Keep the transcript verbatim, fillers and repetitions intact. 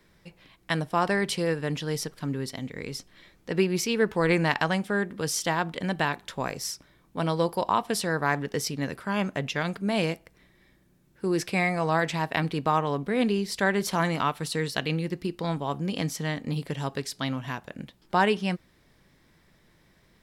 and the father or two eventually succumbed to his injuries. The B B C reporting that Ellingford was stabbed in the back twice. When a local officer arrived at the scene of the crime, a drunk Mayek, who was carrying a large half-empty bottle of brandy, started telling the officers that he knew the people involved in the incident and he could help explain what happened. Body cam